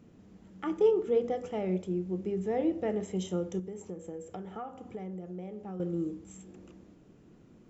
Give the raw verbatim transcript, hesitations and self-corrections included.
I think greater clarity would be very beneficial to businesses on how to plan their manpower needs